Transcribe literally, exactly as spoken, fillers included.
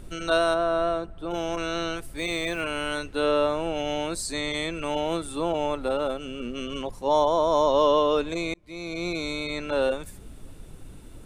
جنات الفردوس نزلا خالدين